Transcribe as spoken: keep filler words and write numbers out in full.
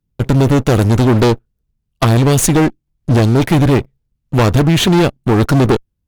പെട്ടെന്നത് തടഞ്ഞതുകൊണ്ട് അയൽവാസികൾ ഞങ്ങൾക്കെതിരെ വധഭീഷണിയാ മുഴക്കുന്നത്.